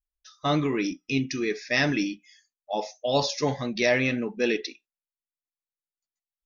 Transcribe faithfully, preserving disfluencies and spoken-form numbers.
Hungary into a family of Austro-Hungarian nobility.